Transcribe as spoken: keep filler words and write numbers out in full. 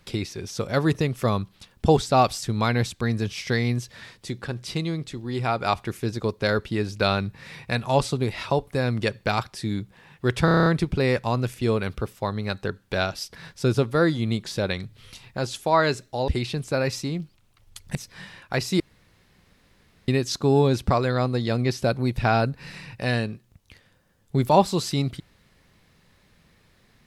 cases. So everything from post-ops to minor sprains and strains to continuing to rehab after physical therapy is done, and also to help them get back to return to play on the field and performing at their best. So it's a very unique setting. As far as all patients that I see, it's, I see at school is probably around the youngest that we've had, and we've also seen people